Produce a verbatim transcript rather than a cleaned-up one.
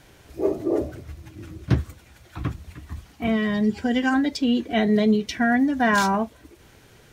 and put it on the teat, and then you turn the valve